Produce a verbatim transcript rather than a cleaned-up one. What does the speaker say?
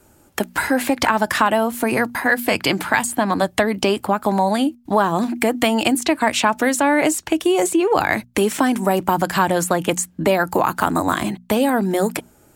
The perfect avocado for your perfect impress them on the third date guacamole? Well, good thing Instacart shoppers are as picky as you are. They find ripe avocados like it's their guac on the line. They are milk